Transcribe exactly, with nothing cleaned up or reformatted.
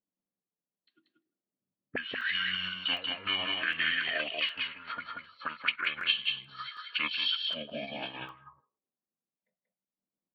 If you don't know any alternative energies, just Google them.